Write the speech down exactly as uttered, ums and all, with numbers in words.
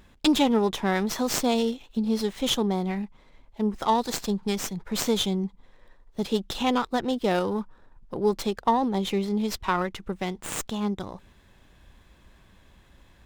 In general terms, he'll say, in his official manner, and with all distinctness and precision, that he cannot let me go, but will take all measures in his power to prevent scandal.